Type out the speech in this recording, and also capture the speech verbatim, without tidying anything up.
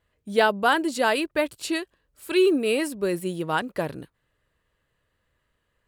یا بنٛد جایہِ پٮ۪ٹھ چھِ فری نیز بٲزی یِوان کرنہٕ۔